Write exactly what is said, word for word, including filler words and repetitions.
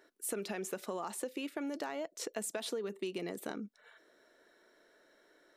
sometimes the philosophy from the diet, especially with veganism.